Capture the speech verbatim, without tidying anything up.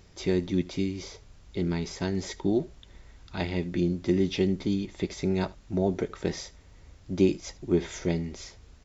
volunteer duties in my son's school, I have been diligently fixing up more breakfast dates with friends.